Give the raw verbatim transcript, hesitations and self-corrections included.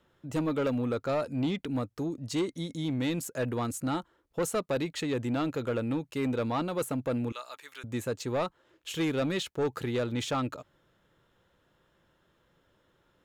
ಮಾಧ್ಯಮಗಳ ಮೂಲಕ ನೀಟ್ ಮತ್ತು ಜೆಇಇ ಮೇನ್ಸ್ ಅಡ್ವಾನ್ಸ್ನ ಹೊಸ ಪರೀಕ್ಷೆಯ ದಿನಾಂಕಗಳನ್ನು ಕೇಂದ್ರ ಮಾನವ ಸಂಪನ್ಮೂಲ ಅಭಿವೃದ್ಧಿ ಸಚಿವ ಶ್ರೀ ರಮೇಶ್ ಪೋಖ್ರಿಯಲ್ ನಿಶಾಂಕ್